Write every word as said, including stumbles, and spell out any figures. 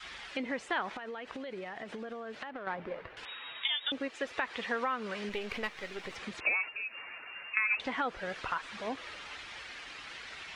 In herself, I like Lydia as little as ever I did. I think we've suspected her wrongly in being connected with this conspiracy. To help her, if possible.